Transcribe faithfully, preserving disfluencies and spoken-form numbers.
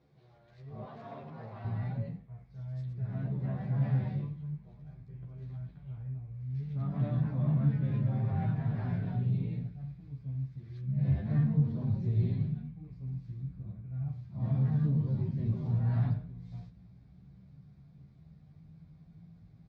ขอน้อมถวายปัจจัยปัจจัยของอันเป็นบริวารทั้งหลายเหล่านี้น้อมของอันเป็นบริวารทั้งหลายเหล่านี้ท่านผู้ทรงศีลแด่ท่านผู้ทรงศีลท่านผู้ทรงศีลขอรับขอท่านผู้ทรงศีลขอรับ